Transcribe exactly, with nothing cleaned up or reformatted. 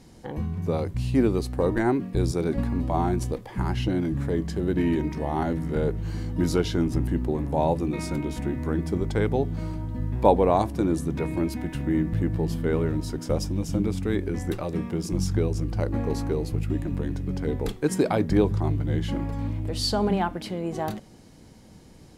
The key to this program is that it combines the passion and creativity and drive that musicians and people involved in this industry bring to the table. But what often is the difference between people's failure and success in this industry is the other business skills and technical skills which we can bring to the table. It's the ideal combination. There's so many opportunities out there.